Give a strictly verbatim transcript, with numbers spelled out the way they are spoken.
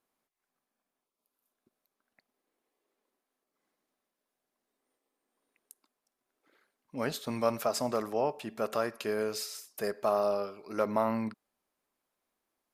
Oui, c'est une bonne façon de le voir, puis peut-être que c'était par le manque